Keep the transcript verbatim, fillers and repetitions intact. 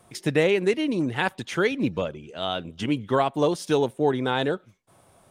today, and they didn't even have to trade anybody. Uh, Jimmy Garoppolo, still a forty-niner.